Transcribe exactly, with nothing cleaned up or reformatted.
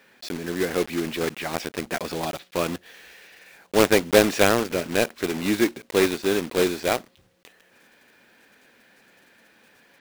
some interview. I hope you enjoyed Josh. I think that was a lot of fun. I want to thank Ben Sounds dot net for the music that plays us in and plays us out.